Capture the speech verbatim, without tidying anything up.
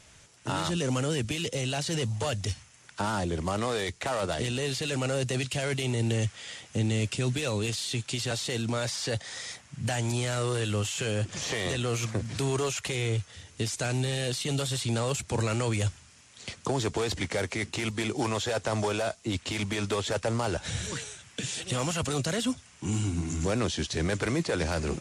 Ah. Es el hermano de Bill, él hace de Bud. Ah, el hermano de Carradine. Él es el hermano de David Carradine en, uh, en uh, Kill Bill. Es quizás el más uh, dañado de los, uh, sí. de los duros que están uh, siendo asesinados por la novia. ¿Cómo se puede explicar que Kill Bill uno sea tan buena y Kill Bill dos sea tan mala? ¿Le vamos a preguntar eso? Mm, bueno, si usted me permite, Alejandro.